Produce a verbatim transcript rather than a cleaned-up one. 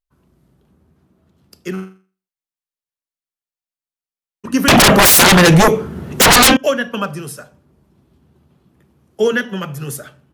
Qui fait pas ça, mais honnêtement, m'a dit nous ça. Honnêtement, m'a dit nous ça.